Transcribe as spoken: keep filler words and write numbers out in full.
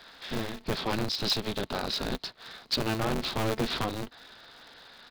Wir freuen uns, dass ihr wieder da seid zu einer neuen Folge von